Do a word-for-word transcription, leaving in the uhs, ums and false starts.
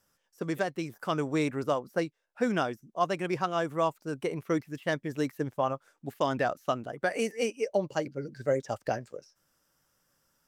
So we've had these kind of weird results. So who knows? Are they going to be hungover after getting through to the Champions League semi-final? We'll find out Sunday. But it, it, it on paper looks a very tough game for us.